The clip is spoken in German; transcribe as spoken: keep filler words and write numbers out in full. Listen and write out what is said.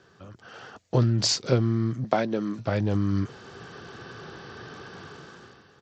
Und ähm, bei einem, bei einem